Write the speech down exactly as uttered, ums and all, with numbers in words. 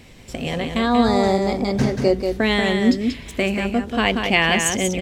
Santa Allen and her good friend. They have a podcast, and